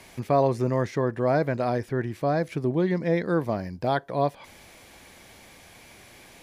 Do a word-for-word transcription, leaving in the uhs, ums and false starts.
and follows the North Shore Drive and I thirty-five to the William A. Irvine, docked off